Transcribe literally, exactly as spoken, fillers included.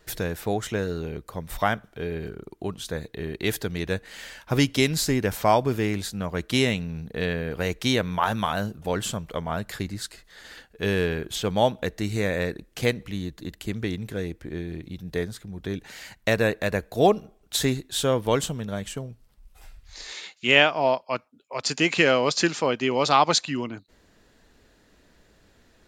Efter forslaget kom frem øh, onsdag øh, eftermiddag, har vi igen set, at fagbevægelsen og regeringen øh, reagerer meget, meget voldsomt og meget kritisk. Øh, som om, at det her er, kan blive et, et kæmpe indgreb øh, i den danske model. Er der, er der grund til så voldsom en reaktion? Ja, og, og, og til det kan jeg også tilføje, det er jo også arbejdsgiverne,